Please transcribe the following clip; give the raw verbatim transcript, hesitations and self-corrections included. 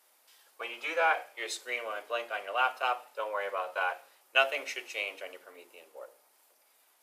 When you do that, your screen will blink on your laptop. Don't worry about that. Nothing should change on your Promethean board.